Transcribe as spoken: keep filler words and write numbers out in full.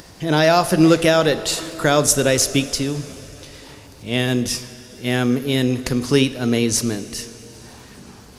And I often look out at crowds that I speak to and am in complete amazement.